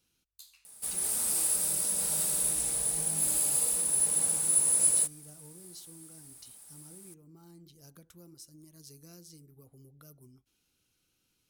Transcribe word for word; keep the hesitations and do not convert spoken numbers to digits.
Kiyira olw'ensonga nti amabibiro mangi agatuwa amasannyalaze gaazimbibwa ku mugga guno.